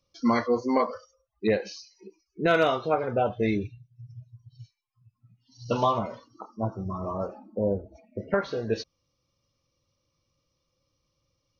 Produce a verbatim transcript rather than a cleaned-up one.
Michael's mother. Yes. No, no, I'm talking about the the monarch, not the monarch, or the person. This